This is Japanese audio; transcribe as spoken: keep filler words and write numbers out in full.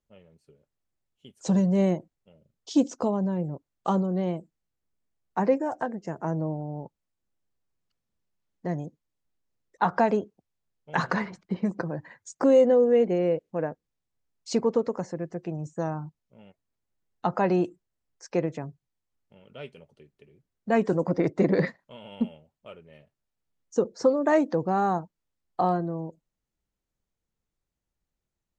何何それ。火使それね、う。うん。火使わないの。あのね、あれがあるじゃん。あの、何明かり。うん。明かりっていうか、ほら、机の上で、ほら、仕事とかするときにさ、うん。明かりつけるじゃん。うん。ライトのこと言ってる？ライトのこと言ってる。うんうんうん。あるね。そう、そのライトが、あの、